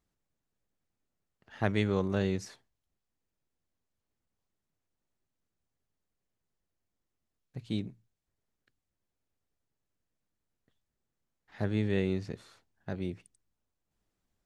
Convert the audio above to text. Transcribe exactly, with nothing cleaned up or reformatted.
حبيبي والله يا يوسف. اكيد. حبيبي يا يوسف، حبيبي.